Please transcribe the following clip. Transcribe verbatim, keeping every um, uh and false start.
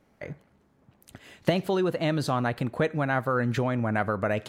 Thankfully with Amazon, I can quit whenever and join whenever, but I